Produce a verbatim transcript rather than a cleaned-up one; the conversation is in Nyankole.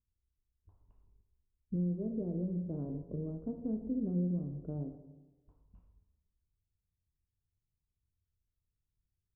nooza ryari omusharo orwakashatu nari orwamukaaga.